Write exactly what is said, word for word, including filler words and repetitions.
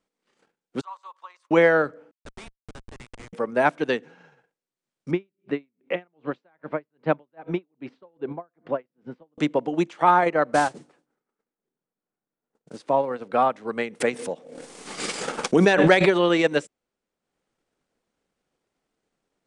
It was also a place where the meat came from. After the meat, the animals were sacrificed in the temples, that meat would be sold in marketplaces and sold to people. But we tried our best as followers of God to remain faithful. We met regularly in the